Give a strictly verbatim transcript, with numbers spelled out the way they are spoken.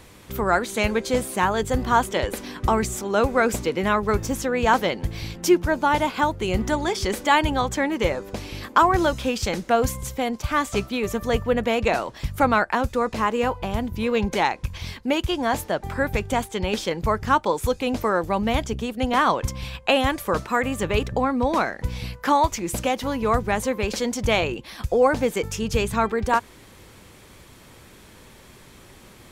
For our sandwiches, salads, and pastas are slow roasted in our rotisserie oven to provide a healthy and delicious dining alternative. Our location boasts fantastic views of Lake Winnebago from our outdoor patio and viewing deck, making us the perfect destination for couples looking for a romantic evening out and for parties of eight or more. Call to schedule your reservation today or visit T J's Harbor dot com.